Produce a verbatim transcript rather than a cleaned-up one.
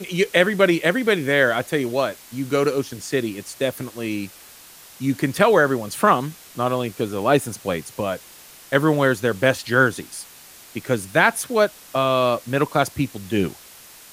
you, everybody, everybody there, I tell you what, you go to Ocean City, it's definitely, you can tell where everyone's from, not only because of the license plates, but everyone wears their best jerseys because that's what uh, middle-class people do.